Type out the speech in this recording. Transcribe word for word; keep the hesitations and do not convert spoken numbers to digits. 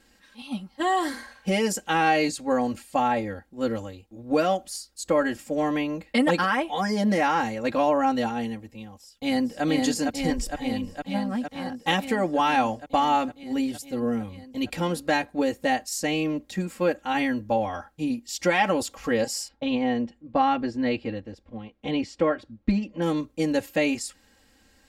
Dang. His eyes were on fire, literally. Whelps started forming. In the like, eye? In the eye, like all around the eye and everything else. And, I mean, and, just intense and, pain. And, and, like and after a while, Bob leaves the room. And he comes back with that same two-foot iron bar. He straddles Chris, and Bob is naked at this point. And he starts beating him in the face.